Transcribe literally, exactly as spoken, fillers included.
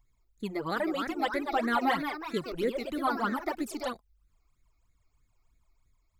இந்த வாரம் meeting attend பண்ணாம எப்படியோ திட்டு வாங்காம தப்பிச்சிட்டோம்.